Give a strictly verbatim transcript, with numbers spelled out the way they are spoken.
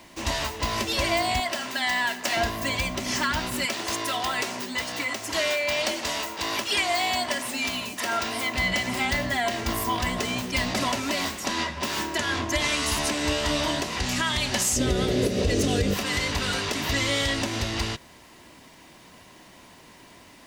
Jeder merkt, der Wind hat sich deutlich gedreht. Jeder sieht am Himmel den hellen, feurigen Komet. Dann denkst du, keine Chance, der Teufel wird gewinnen.